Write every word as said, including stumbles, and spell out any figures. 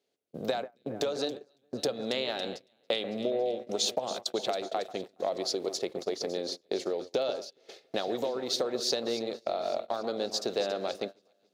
that doesn't demand a moral response, which I, I think obviously what's taking place in is, Israel does. Now, we've already started sending uh, armaments to them. I think